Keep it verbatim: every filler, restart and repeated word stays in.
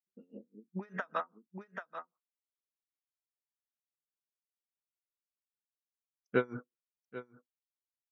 nguyên tập không? Nguyên tập không? Ừ, ừ.